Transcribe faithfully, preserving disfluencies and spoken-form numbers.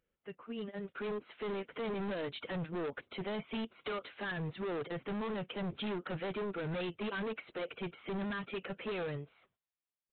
The Queen and Prince Philip then emerged and walked to their seats. Fans roared as the monarch and Duke of Edinburgh made the unexpected cinematic appearance.